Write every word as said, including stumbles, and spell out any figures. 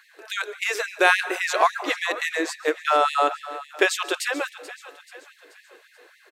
Isn't that his argument in his uh, epistle to Timothy?